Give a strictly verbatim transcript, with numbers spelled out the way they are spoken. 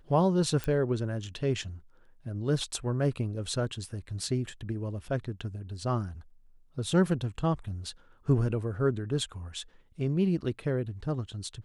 While this affair was in agitation, and lists were making of such as they conceived to be well affected to their design, the servant of Tomkins, who had overheard their discourse, immediately carried intelligence to